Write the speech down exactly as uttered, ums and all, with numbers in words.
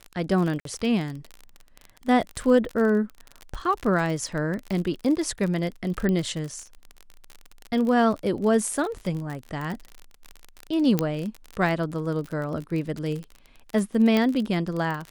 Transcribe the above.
I don't understand. That 'twould, er, pauperize her and be indiscriminate and pernicious. And, well, it was something like that. Anyway, bridled the little girl aggrievedly, as the man began to laugh.